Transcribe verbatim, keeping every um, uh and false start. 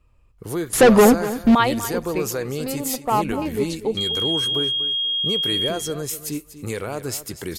В их глазах нельзя было заметить ни любви, ни дружбы, ни привязанности, ни радости при